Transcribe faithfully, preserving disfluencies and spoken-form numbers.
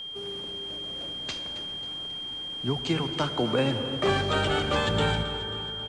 Yo quiero Taco Bell.